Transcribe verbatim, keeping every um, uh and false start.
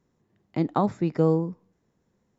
and off we go